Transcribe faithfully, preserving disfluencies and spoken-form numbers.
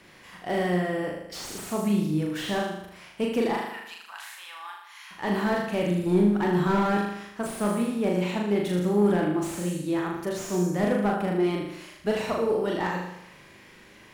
صبية وشاب، هيك الأهل بيكبر فيهم أنهار كريم، أنهار هالصبية اللي حملت جذورها المصرية عم ترسم دربها كمان بالحقوق والأعداد.